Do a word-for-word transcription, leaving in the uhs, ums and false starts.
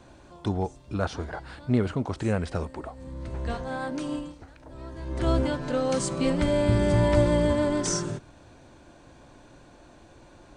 tuvo la suegra. Nieves con Costrina en estado puro. Dentro de otros pies.